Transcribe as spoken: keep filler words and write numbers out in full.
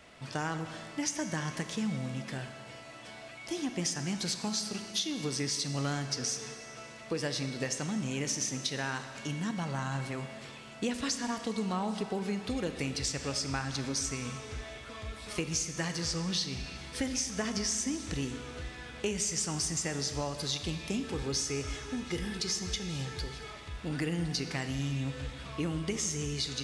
Contá-lo nesta data que é única. Tenha pensamentos construtivos e estimulantes, pois agindo desta maneira se sentirá inabalável e afastará todo o mal que porventura tente se aproximar de você. Felicidades hoje, felicidades sempre. Esses são os sinceros votos de quem tem por você um grande sentimento, um grande carinho e um desejo de